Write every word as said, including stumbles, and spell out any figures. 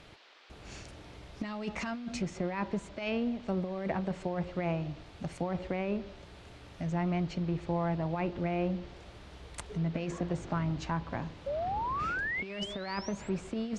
Now we come to Serapis Bey, the Lord of the Fourth Ray. The fourth ray, as I mentioned before, the white ray in the base of the spine chakra. Here Serapis receives